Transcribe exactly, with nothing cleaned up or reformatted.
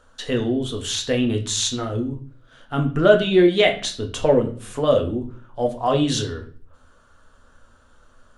hills of stained snow, and bloodier yet the torrent flow of Iser.